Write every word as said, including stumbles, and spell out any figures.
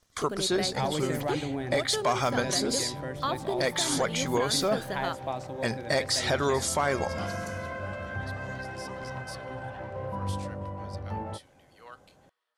purposes include X bahamensis, X flexuosa, and X heterophyllum.